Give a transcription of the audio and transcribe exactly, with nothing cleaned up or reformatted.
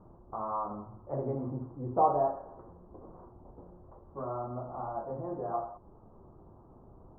Um, and again, you, can, you saw that from uh, the handout.